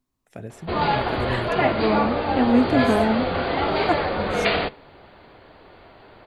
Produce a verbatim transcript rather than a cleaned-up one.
Parece bom, a academia é muito É bom. bom, é muito bom.